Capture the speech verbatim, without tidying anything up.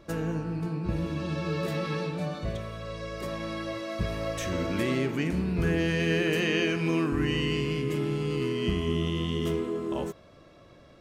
To live in memory